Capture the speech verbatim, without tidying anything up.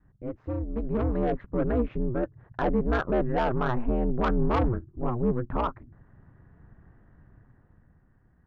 It seemed to be the only explanation, but I did not let it out of my hand one moment while we were talking.